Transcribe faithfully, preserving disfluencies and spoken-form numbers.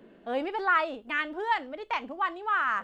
เอ้ยไม่เป็นไรงานเพื่อนไม่ได้แต่งทุกวันนี่หว่า